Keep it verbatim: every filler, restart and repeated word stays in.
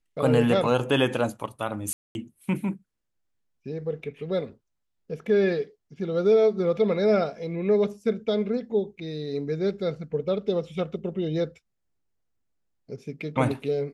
para Con el de viajar. poder teletransportarme, sí. Sí, porque, pues bueno, es que si lo ves de la, de la otra manera, en uno vas a ser tan rico que en vez de transportarte vas a usar tu propio jet. Así que como Bueno, que